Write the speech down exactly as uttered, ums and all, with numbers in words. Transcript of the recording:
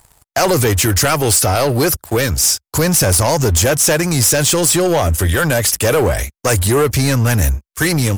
Elevate your travel style with Quince. Quince has all the jet-setting essentials you'll want for your next getaway, like European linen, premium